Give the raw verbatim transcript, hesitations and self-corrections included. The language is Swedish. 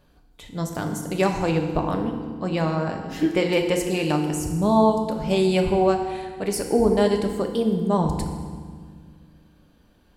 någonstans. Och jag har ju barn och jag, det, det ska ju lagas mat och hej och hå. Och det är så onödigt att få in mat